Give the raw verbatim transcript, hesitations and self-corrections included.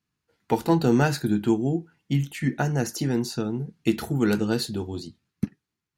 Portant un masque de taureau, il tue Hannah Stevenson et trouve l'adresse de Rosie.